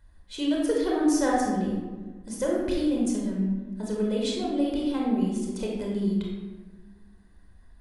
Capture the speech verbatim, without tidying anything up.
She looked at him uncertainly, as though appealing to him as a relation of Lady Henry's to take the lead.